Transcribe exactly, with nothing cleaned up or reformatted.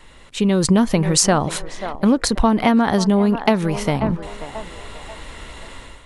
She knows nothing herself, and looks upon Emma as knowing everything.